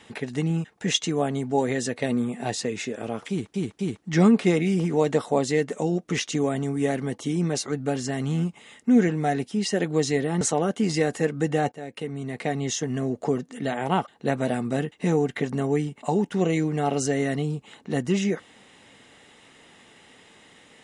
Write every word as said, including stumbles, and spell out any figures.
کردنی پشتیوانی بۆ هێزەکانی ئاسایشی عێراقی. جۆن کێری هیوا دەخوازێت ئەو پشتیوانی و یارمەتی مەسعود بەرزانی نورالمالکی سەرۆکوەزیران سەڵاتی زیاتر بداتە کەمینەکانی سونە و کورد لە عێراق لە بەرامبەر هێورکردنەوەی ئەو تووڕێی و ناڕزایانەی لە دژی